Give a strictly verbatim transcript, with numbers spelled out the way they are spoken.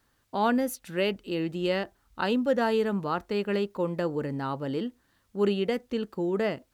Honest red எழுதிய ஐம்பதாயிரம் வார்த்தைகளைக் கொண்ட ஒரு நாவலில் ஒரு இடத்தில் கூட.